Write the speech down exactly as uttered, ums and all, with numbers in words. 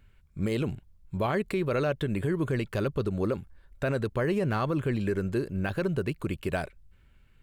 மேலும் வாழ்க்கை வரலாற்று நிகழ்வுகளைக் கலப்பது மூலம் தனது பழைய நாவல்களிலிருந்து நகர்ந்ததைக் குறிக்கிறார்.